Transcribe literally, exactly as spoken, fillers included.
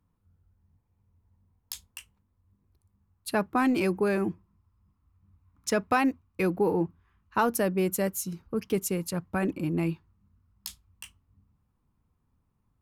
Cappan e go'o, cappan e go'o hauta be tati hokkete cappan e nai.